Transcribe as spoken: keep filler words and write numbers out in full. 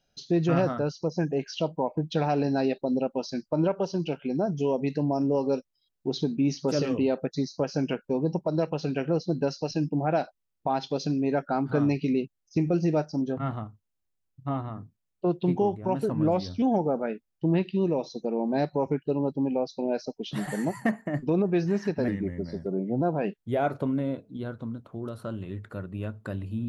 उस पे जो हाँ है हाँ। दस परसेंट एक्स्ट्रा प्रॉफिट चढ़ा लेना, या पंद्रह परसेंट, पंद्रह परसेंट रख लेना। जो अभी तो मान लो अगर उसमें बीस चलो। परसेंट या पच्चीस परसेंट रखते होगे तो पंद्रह परसेंट रख लो, उसमें दस परसेंट तुम्हारा, पांच परसेंट मेरा, काम करने हाँ के लिए। सिंपल सी बात समझो। हाँ हाँ हाँ हाँ। तो ठीक तुमको हो गया, मैं प्रॉफिट समझ लॉस गया। क्यों होगा भाई? तुम्हें क्यों लॉस करो? मैं प्रॉफिट करूंगा तुम्हें लॉस करूंगा, ऐसा कुछ नहीं करना। दोनों बिजनेस के नहीं नहीं तरीके से नहीं, करेंगे ना भाई। यार तुमने यार तुमने थोड़ा सा लेट कर दिया कल ही।